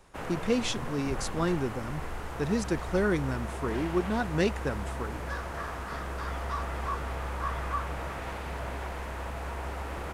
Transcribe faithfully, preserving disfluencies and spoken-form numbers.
He patiently explained to them that his declaring them free would not make them free.